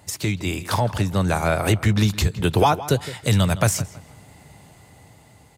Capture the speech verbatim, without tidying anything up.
Est-ce qu'il y a eu des grands présidents de la République de droite? Elle n'en a pas cité.